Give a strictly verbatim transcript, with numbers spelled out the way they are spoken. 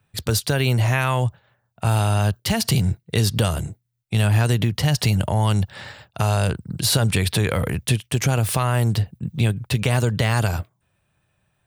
but studying how uh, testing is done, you know, how they do testing on uh, subjects to, or to to try to find, you know, to gather data